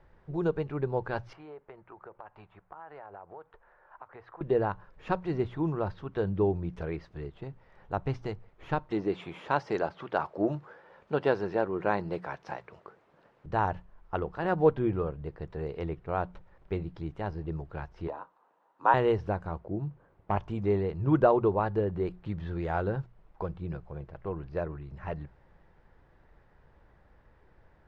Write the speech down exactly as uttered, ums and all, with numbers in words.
bună pentru democrație, pentru că participarea la vot a crescut de la șaptezeci și unu la sută în două mii treisprezece la peste șaptezeci și șase la sută acum, notează ziarul Rhein-Neckar-Zeitung. Dar alocarea voturilor de către electorat periclitează democrația, mai ales dacă acum partidele nu dau dovadă de chibzuială, continuă comentatorul ziarului din Heidelberg.